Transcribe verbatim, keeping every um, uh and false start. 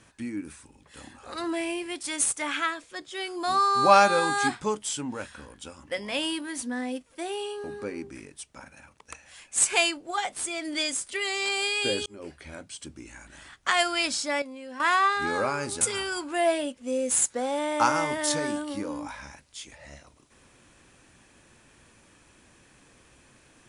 beautiful, Donna. Oh, maybe just a half a drink more. Why don't you put some records on? The neighbors might think. Oh, baby, it's bad out there. Say, what's in this drink? There's no cabs to be had. I wish I knew how your eyes are to break this spell. I'll take your hat, you hell.